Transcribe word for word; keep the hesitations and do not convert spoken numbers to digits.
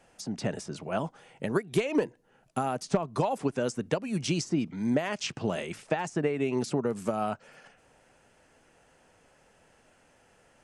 some tennis as well. And Rick Gehman uh, to talk golf with us, the W G C Match Play. Fascinating sort of uh,